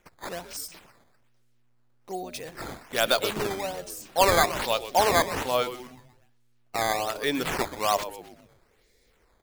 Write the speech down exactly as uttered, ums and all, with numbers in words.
just gorgeous. Yeah, that was in your words. On an upslope, on an upslope, uh, in the thick rough.